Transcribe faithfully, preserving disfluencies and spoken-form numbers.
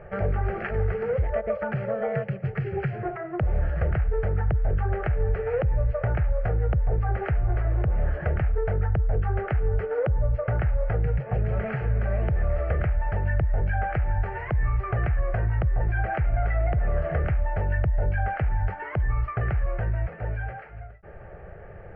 Sácate sin miedo de aquí.